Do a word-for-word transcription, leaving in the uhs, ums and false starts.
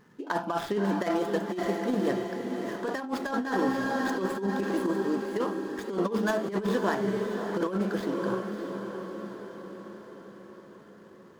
От машины до места встречи с клиенткой, потому что обнаружил, что в сумке присутствует все, что нужно для выживания, кроме кошелька.